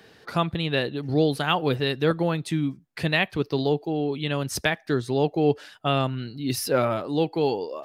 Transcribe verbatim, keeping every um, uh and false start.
company that rolls out with it, they're going to connect with the local, you know, inspectors, local, um, uh, local